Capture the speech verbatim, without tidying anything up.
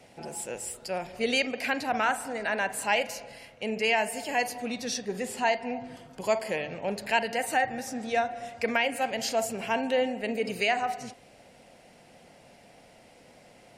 Das ist. Wir leben bekanntermaßen in einer Zeit, in der sicherheitspolitische Gewissheiten bröckeln. Und gerade deshalb müssen wir gemeinsam entschlossen handeln, wenn wir die Wehrhaftigkeit